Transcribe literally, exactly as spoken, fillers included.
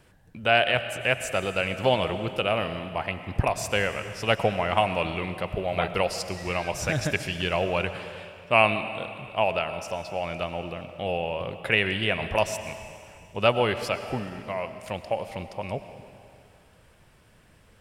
Det är ett, ett ställe där det inte var några roter, där har de bara hängt en plast över. Så där kom man ju han och lunka på, han var bra stor, han var sextiofyra år. Så han, ja där någonstans var han i den åldern, och klev igenom plasten. Och det var ju så här sju, ja, från, från, från